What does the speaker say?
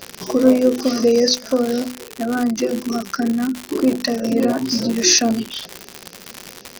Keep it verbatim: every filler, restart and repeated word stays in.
Amakuru y'uko Rayon Sports yabanje guhakana kwitabira iri rushanwa